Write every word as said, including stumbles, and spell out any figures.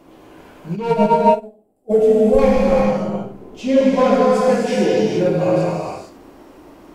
Но очень важно, чем важно скачок для нас.